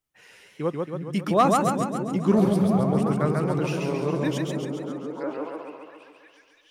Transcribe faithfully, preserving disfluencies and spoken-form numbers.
И вот и классно, и грустно, потому что когда смотришь за рубеж,